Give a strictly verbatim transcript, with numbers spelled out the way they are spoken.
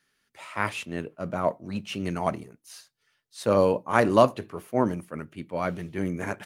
passionate about reaching an audience. So I love to perform in front of people. I've been doing that